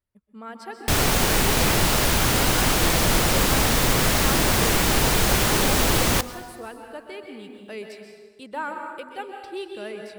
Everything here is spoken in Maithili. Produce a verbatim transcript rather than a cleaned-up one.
माछक स्वाद कतेक नीक अछि। ई दाम एकदम ठीक अछि।